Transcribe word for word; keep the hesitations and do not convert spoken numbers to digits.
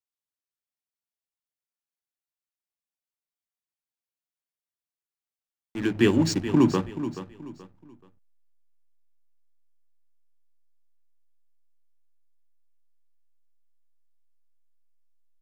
Et le Pérou, c'est poule au pain.